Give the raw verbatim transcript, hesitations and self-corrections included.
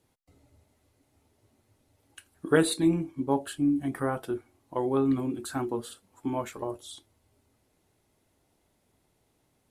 Wrestling, boxing and karate are well known examples of martial arts.